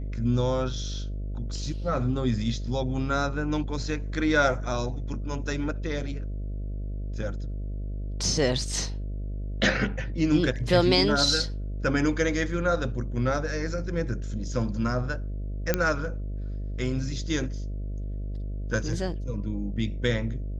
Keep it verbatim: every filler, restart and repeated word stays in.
que nós, que se o nada não existe, logo o nada não consegue criar algo porque não tem matéria, certo? Certo. E nunca ninguém Pelo viu menos... nada, também nunca ninguém viu nada, porque o nada é exatamente a definição de nada, é nada, é inexistente. Portanto, a definição do Big Bang